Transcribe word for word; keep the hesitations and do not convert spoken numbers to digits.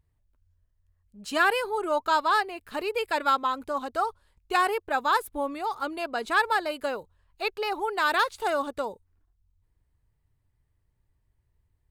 જ્યારે હું રોકાવા અને ખરીદી કરવા માંગતો હતો ત્યારે પ્રવાસભોમિયો અમને બજારમાં લઈ ગયો એટલે હું નારાજ થયો હતો.